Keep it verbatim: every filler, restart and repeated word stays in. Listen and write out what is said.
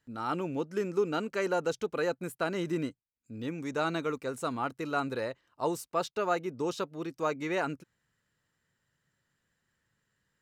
ನಾನು ಮೊದ್ಲಿಂದ್ಲೂ ನನ್ ಕೈಲಾದಷ್ಟು ಪ್ರಯತ್ನಿಸ್ತಾನೇ ಇದೀನಿ. ನಿಮ್ ವಿಧಾನಗಳು ಕೆಲ್ಸ ಮಾಡ್ತಿಲ್ಲ ಅಂದ್ರೆ ಅವು ಸ್ಪಷ್ಟವಾಗಿ ದೋಷಪೂರಿತ್ವಾಗಿವೆ ಅಂತ್.